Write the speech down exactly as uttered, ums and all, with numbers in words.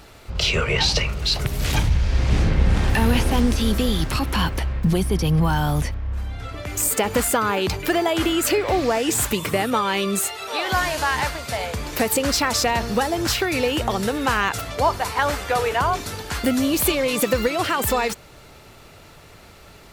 Curious things. O S N T V pop-up Wizarding World. Step aside for the ladies who always speak their minds. You lie about everything. Putting Cheshire well and truly on the map. What the hell's going on? The new series of The Real Housewives